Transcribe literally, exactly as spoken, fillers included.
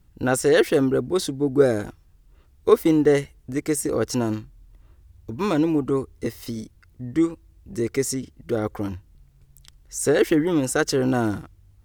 Na se yehwe mbrebosu bogu a ofinde dikesi ochnan obama no mudo efi du dekesi du akron. Se yehwe wim nsakire na